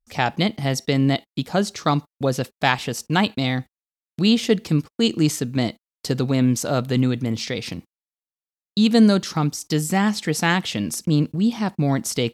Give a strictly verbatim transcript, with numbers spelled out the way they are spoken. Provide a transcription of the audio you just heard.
cabinet has been that because Trump was a fascist nightmare, we should completely submit to the whims of the new administration. Even though Trump's disastrous actions mean we have more at stake